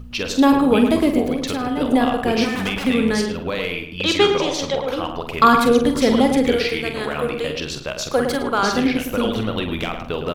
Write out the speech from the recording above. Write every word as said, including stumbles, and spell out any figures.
just for me before we took the bill up, which made things in a way easier but also more complicated because we were sort of negotiating around the edges of that Supreme Court decision. But ultimately we got the bill done.